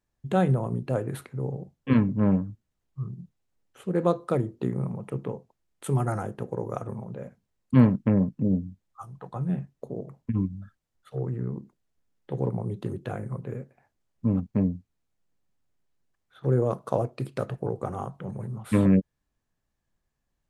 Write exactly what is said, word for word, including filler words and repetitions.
見たいのは見たいですけど、うんうん。うん、そればっかりっていうのもちょっとつまらないところがあるので、うんうんうん。なんとかね、こう、うんそういうところも見てみたいので、うんうん。それは変わってきたところかなと思います。うん